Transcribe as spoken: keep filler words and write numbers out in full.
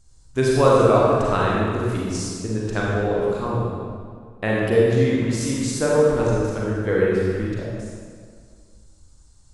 This was about the time of the feast in the temple of Kamo, and Genji received several presents under various pretexts.